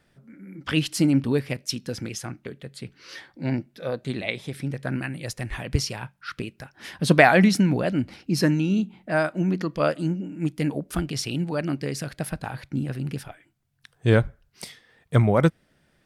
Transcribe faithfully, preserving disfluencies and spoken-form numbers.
bricht sie in ihm durch, er zieht das Messer und tötet sie. Und äh, die Leiche findet dann man erst ein halbes Jahr später. Also bei all diesen Morden ist er nie äh, unmittelbar in, mit den Opfern gesehen worden und da ist auch der Verdacht nie auf ihn gefallen. Ja, ermordet